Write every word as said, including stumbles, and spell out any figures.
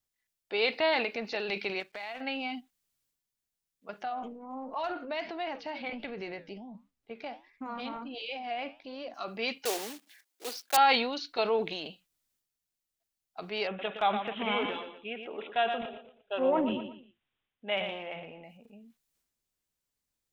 पेट है लेकिन चलने के लिए पैर नहीं है। बताओ। हाँ और मैं तुम्हें अच्छा हिंट भी दे देती हूँ। ठीक है। हाँ हिंट हाँ। ये है कि अभी तुम उसका यूज करोगी। अभी अब जब काम से फ्री हो हाँ जाओगी तो उसका तुम फोन। करोगी। नहीं नहीं नहीं।